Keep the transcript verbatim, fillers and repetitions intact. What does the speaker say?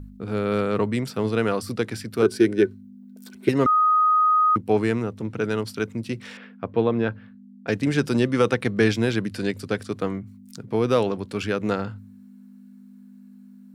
uh, robím, samozrejme, ale sú také situácie, kde keď mám poviem na tom predajnom stretnutí a podľa mňa aj tým, že to nebýva také bežné, že by to niekto takto tam povedal, lebo to žiadna